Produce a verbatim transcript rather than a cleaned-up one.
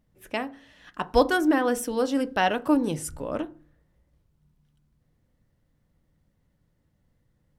A potom sme ale súložili pár rokov neskôr